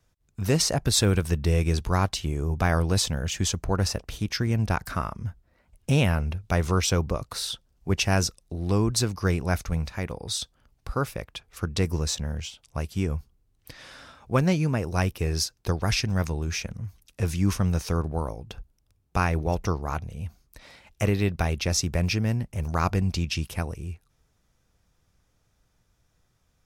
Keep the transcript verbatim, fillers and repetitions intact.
This episode of The Dig is brought to you by our listeners who support us at patreon dot com and by Verso Books, which has loads of great left-wing titles, perfect for Dig listeners like you. One that you might like is The Russian Revolution, A View from the Third World by Walter Rodney, edited by Jesse Benjamin and Robin D G Kelly.